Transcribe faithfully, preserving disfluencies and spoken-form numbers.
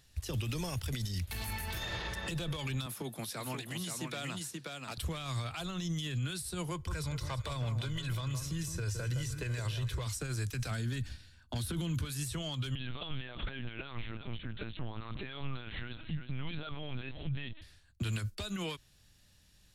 à partir de demain après-midi. Et d'abord une info concernant, info les, concernant municipales. les municipales. À Thouars, Alain Ligné ne se représentera pas en deux mille vingt-six. Sa liste Énergie Thouarsaise était arrivée en seconde position en deux mille vingt, mais après une large consultation en interne, je, nous avons décidé de ne pas nous représenter.